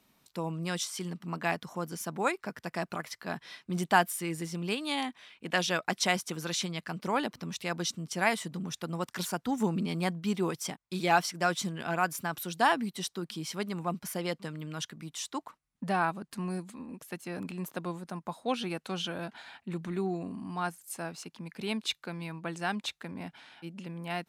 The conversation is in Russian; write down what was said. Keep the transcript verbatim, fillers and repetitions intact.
то мне очень сильно помогает уход за собой, как такая практика медитации и заземления, и даже отчасти возвращения контроля, потому что я обычно натираюсь и думаю, что ну вот красоту вы у меня не отберете. И я всегда очень радостно обсуждаю бьюти-штуки, и сегодня мы вам посоветуем немножко бьюти-штук. Да, вот мы, кстати, Ангелина, с тобой в этом похожи. Я тоже люблю мазаться всякими кремчиками, бальзамчиками. И для меня